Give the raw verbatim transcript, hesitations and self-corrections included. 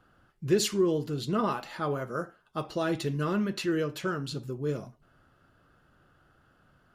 This rule does not, however, apply to non-material terms of the will.